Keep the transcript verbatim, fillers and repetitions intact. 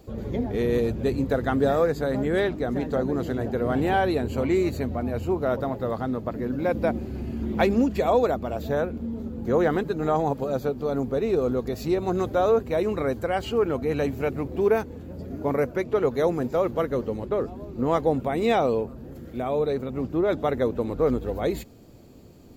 Eh, de intercambiadores a desnivel que han visto algunos en la Interbalnearia, en Solís, en Pan de Azúcar, estamos trabajando en Parque del Plata. Hay mucha obra para hacer, que obviamente no la vamos a poder hacer toda en un periodo. Lo que sí hemos notado es que hay un retraso en lo que es la infraestructura con respecto a lo que ha aumentado el parque automotor. No ha acompañado la obra de infraestructura del parque automotor de nuestro país.